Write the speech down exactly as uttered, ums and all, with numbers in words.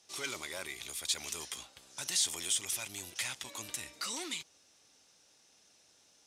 Quello magari lo facciamo dopo. Adesso voglio solo farmi un capo con te. Come?